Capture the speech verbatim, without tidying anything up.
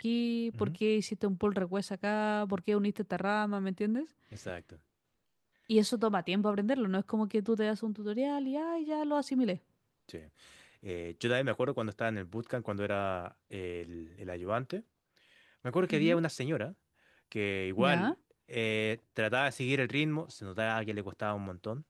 aquí? ¿Por Ujú. qué hiciste un pull request acá? ¿Por qué uniste esta rama? ¿Me entiendes? Exacto. Y eso toma tiempo aprenderlo, no es como que tú te das un tutorial y ay, ya lo asimilé. Sí. Eh, yo también me acuerdo cuando estaba en el bootcamp, cuando era el, el ayudante. Me acuerdo que había Ujú. una señora que igual ¿Ya? eh, trataba de seguir el ritmo, se notaba que le costaba un montón.